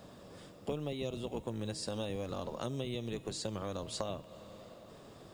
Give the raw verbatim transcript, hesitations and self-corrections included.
قل من يرزقكم من السماء والأرض أم من يملك السمع والأبصار